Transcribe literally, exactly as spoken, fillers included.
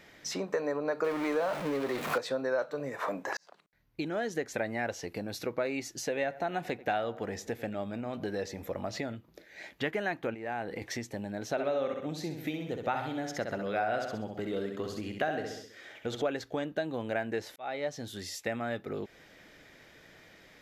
sin tener una credibilidad ni verificación de datos ni de fuentes. Y no es de extrañarse que nuestro país se vea tan afectado por este fenómeno de desinformación, ya que en la actualidad existen en El Salvador un sinfín de páginas catalogadas como periódicos digitales, los cuales cuentan con grandes fallas en su sistema de producción.